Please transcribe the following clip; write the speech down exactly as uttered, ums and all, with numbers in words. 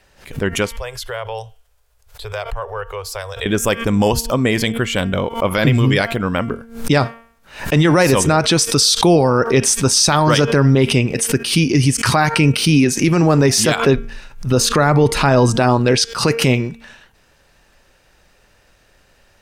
They're just playing Scrabble to that part where it goes silent. It is like the most amazing crescendo of any movie I can remember. Yeah. And you're right. So, it's not just the score. It's the sounds right. that they're making. It's the key. He's clacking keys. Even when they set yeah. the, the Scrabble tiles down, there's clicking.